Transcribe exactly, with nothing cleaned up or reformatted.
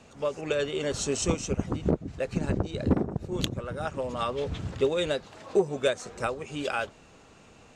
baad u leedahay inaad soo soo sharaxdid laakiin haddii fooska laga roonaado dee waa inaad u hogaansataa wixii aad